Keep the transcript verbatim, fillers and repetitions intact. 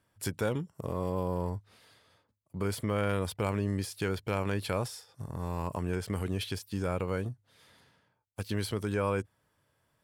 citem, byli jsme na správném místě ve správný čas a měli jsme hodně štěstí zároveň. A tím, že jsme to dělali